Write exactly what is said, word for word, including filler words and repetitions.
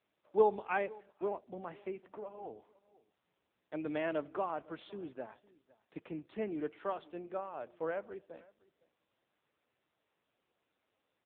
Will I will, will my faith grow? And the man of God pursues that, to continue to trust in God for everything.